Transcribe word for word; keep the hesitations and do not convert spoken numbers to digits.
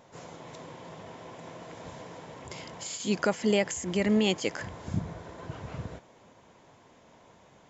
sicko флекс герметик